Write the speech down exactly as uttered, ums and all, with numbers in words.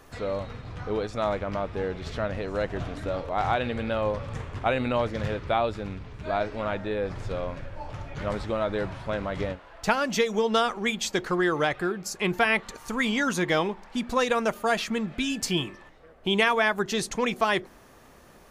So it, it's not like I'm out there just trying to hit records and stuff. I, I didn't even know I didn't even know I was going to hit a thousand last, when I did. So you know, I'm just going out there playing my game. Tajay will not reach the career records. In fact, three years ago, he played on the freshman B team. He now averages twenty-five